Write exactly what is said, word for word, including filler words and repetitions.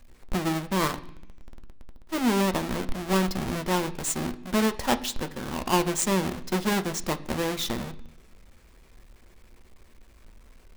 Believe that. Henrietta might be wanting in delicacy, but it touched the girl all the same to hear this declaration.